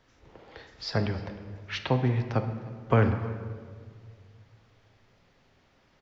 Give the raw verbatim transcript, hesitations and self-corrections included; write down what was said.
салют что бы это было